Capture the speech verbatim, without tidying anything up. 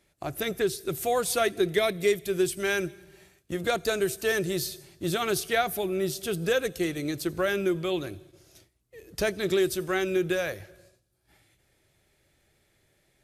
I think this, the foresight that God gave to this man, you've got to understand, he's, he's on a scaffold and he's just dedicating. It's a brand new building. Technically, it's a brand new day.